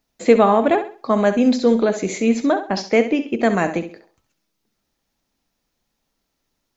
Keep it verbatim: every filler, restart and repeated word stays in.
La seva obra com a dins d'un classicisme estètic i temàtic.